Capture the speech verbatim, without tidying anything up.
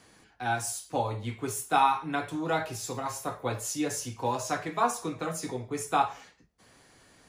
eh, spogli, questa natura che sovrasta qualsiasi cosa, che va a scontrarsi con questa